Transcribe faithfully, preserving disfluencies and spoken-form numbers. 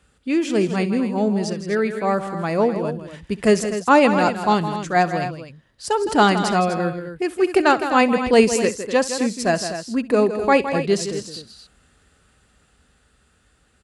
Usually my new home isn't very far from my old one, because I am not fond of traveling. Sometimes, however, if we cannot find a place that just suits us, we go quite a distance.